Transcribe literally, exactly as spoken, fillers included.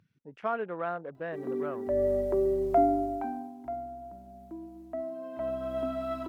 They trotted around a bend in the road.